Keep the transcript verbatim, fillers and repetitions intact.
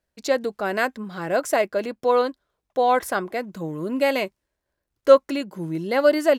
च्या दुकानांत म्हारग सायकली पळोवन पोट सामकें धवळून गेलें. तकली घुंविल्लेवरी जाली.